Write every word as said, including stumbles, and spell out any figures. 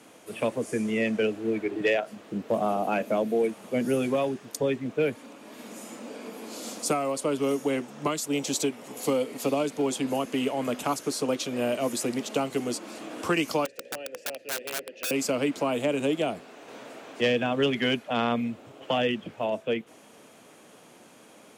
the chocolates in the end, but it was a really good hit out, and some uh, A F L boys went really well, which is pleasing too. So I suppose we're, we're mostly interested for, for those boys who might be on the cusp of selection. Uh, obviously, Mitch Duncan was pretty close to playing this afternoon here for G, so he played. How did he go? Yeah, no, really good. Um, played, oh, I think,